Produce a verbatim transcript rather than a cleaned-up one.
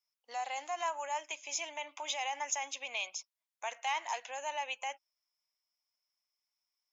La renda laboral difícilment pujarà en els anys vinents, per tant, el preu de l'habitatge